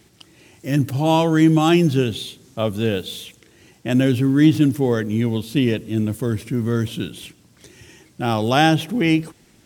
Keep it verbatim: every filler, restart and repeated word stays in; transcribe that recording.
And Paul reminds us of this. And there's a reason for it, and you will see it in the first two verses. Now, last week,